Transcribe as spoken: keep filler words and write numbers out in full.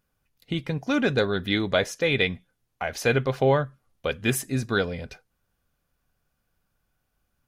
He concluded the review by stating, "I've said it before, but this is brilliant."